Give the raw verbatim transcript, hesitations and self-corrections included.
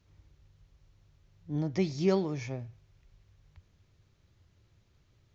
надоел уже